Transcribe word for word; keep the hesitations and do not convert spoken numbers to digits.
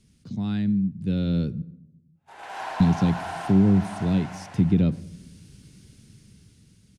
climb the, it's like four flights to get up